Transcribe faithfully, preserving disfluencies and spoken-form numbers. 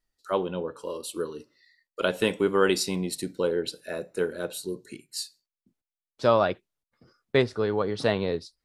probably nowhere close, really. But I think we've already seen these two players at their absolute peaks. So, like, basically what you're saying is